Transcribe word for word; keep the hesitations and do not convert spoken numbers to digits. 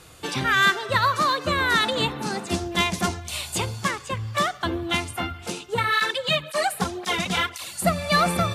常有鸭梨子青儿送，恰巴恰个蹦儿送，鸭梨子送儿呀，送哟送。